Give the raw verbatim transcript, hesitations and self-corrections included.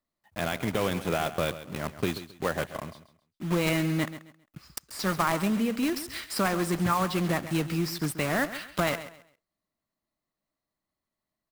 And I can go into that, but you know, please wear headphones. When surviving the abuse, so I was acknowledging that the abuse was there, but